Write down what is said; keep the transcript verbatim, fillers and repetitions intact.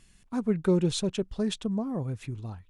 I would go to such a place tomorrow if you liked.